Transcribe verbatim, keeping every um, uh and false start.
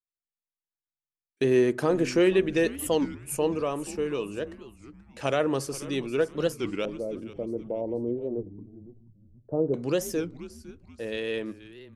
Ee, kanka şöyle bir de son son durağımız şöyle olacak. Karar masası diye bir durak. Burası da biraz daha insanları bağlamayı ve nasıl. Kanka burası eee,